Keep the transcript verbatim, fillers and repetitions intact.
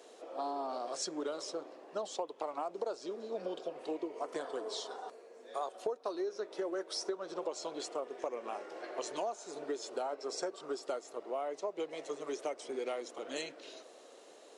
a, a segurança não só do Paraná, do Brasil e o mundo como um todo atento a isso. A fortaleza que é o ecossistema de inovação do Estado do Paraná. As nossas universidades, as sete universidades estaduais, obviamente as universidades federais também,